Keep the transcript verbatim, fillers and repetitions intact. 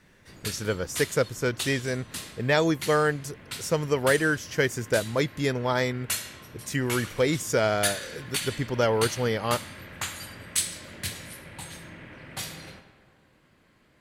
instead of a six-episode season. And now we've learned some of the writers' choices that might be in line to replace uh, the, the people that were originally on.